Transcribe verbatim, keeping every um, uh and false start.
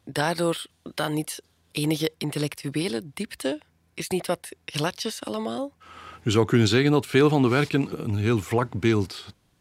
daardoor dan niet enige intellectuele diepte? Is niet wat gladjes allemaal? Je zou kunnen zeggen dat veel van de werken een heel vlak beeld